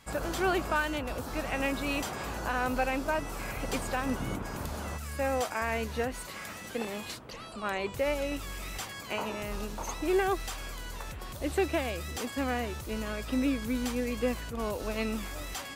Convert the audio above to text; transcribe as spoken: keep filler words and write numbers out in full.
So it was really fun and it was good energy, um, but I'm glad it's done. So I just finished my day, and you know, it's okay, it's alright. You know, it can be really difficult when